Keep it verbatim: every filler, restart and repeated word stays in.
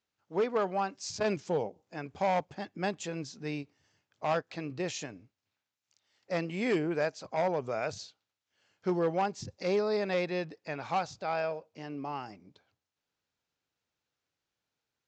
We were once sinful, and Paul mentions the our condition. And you, that's all of us, who were once alienated and hostile in mind.